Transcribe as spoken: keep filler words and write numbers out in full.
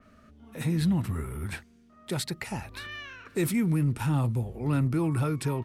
He's not rude, just a cat. If you win Powerball and build Hotel